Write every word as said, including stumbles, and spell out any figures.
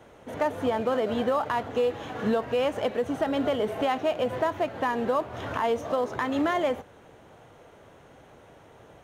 Escaseando debido a que lo que es eh, precisamente el estiaje está afectando a estos animales.